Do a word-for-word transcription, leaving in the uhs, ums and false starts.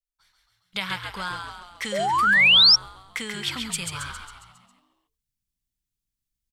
라합과 그 부모와 그 형제와